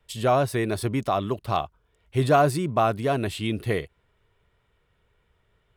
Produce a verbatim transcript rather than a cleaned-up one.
شجاع سے نسبی تعلق تھا، حجازی بادیہ نشین تھے۔